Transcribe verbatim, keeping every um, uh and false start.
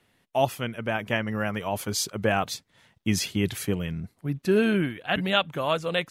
often about Gaming Around the Office about is here to fill in. We do. Add me up, guys, on X.